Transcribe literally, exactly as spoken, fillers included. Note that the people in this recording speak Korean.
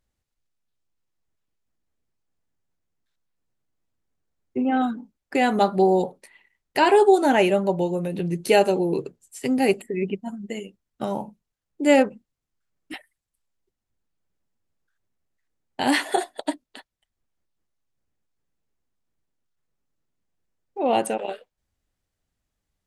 그냥, 그냥 막 뭐, 까르보나라 이런 거 먹으면 좀 느끼하다고 생각이 들긴 하는데, 어. 근데, 아, 맞아, 맞아.